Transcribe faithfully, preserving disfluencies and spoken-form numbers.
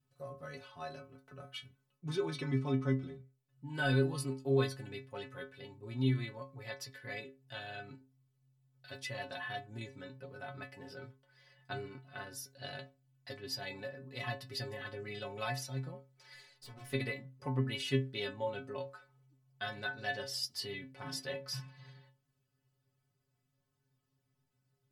got a very high level of production. Was it always going to be polypropylene? No, it wasn't always going to be polypropylene, but we knew we we had to create um, a chair that had movement but without mechanism. And as uh, Ed was saying, that it had to be something that had a really long life cycle. So we figured it probably should be a monoblock, and that led us to plastics.